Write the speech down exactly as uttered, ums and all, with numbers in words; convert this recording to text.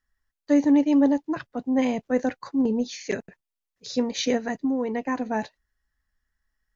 Doeddwn i ddim yn adnabod neb oedd o'r cwmni neithiwr, felly wnes i yfed mwy nag arfer.